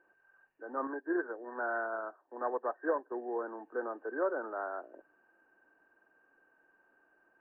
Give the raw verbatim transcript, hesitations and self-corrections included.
de no admitir una, una votación que hubo en un pleno anterior, en la